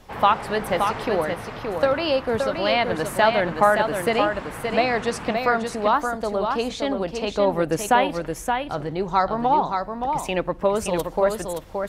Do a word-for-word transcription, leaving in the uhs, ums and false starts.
Foxwoods has Foxwoods secured, has secured thirty acres thirty of land in the southern, land part, southern of the city. part of the city. Mayor just confirmed just to us that the location would take over the site of the, site of the new Harbor Mall. New Harbor Mall. The casino proposal, casino of course, would